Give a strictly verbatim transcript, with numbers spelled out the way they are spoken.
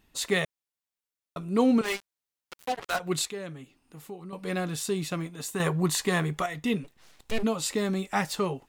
scare. Um, normally, the thought that would scare me. The thought of not being able to see something that's there would scare me, but it didn't. It did not scare me at all.